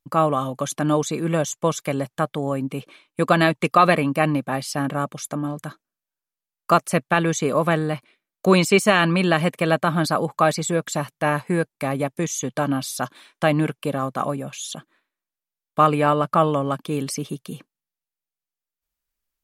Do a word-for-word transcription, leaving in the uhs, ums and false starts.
Kaula-aukosta nousi ylös poskelle tatuointi, joka näytti kaverin kännipäissään raapustamalta. Katse pälysi ovelle, kuin sisään millä hetkellä tahansa uhkaisi syöksähtää hyökkääjä pyssy tanassa tai nyrkkirauta ojossa. Paljaalla kallolla kiilsi hiki.